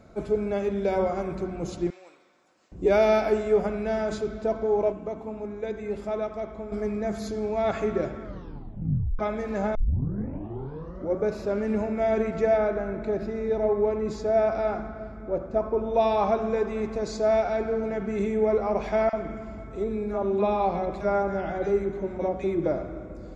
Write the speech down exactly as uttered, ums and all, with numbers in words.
تموتن إلا وأنتم مسلمون. يا أيها الناس اتقوا ربكم الذي خلقكم من نفس واحدة منها وبث منهما رجالا كثيرا ونساء واتقوا الله الذي تساءلون به والأرحام إن الله كان عليكم رقيبا.